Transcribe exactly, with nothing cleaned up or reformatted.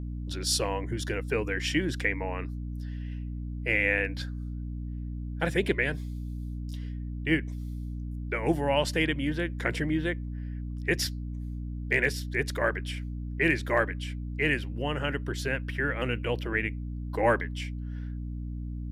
song "Who's Gonna Fill Their Shoes" came on, and I think it, man, dude, the overall state of music, country music, it's man, it's it's garbage. It is garbage. It is one hundred percent pure, unadulterated garbage.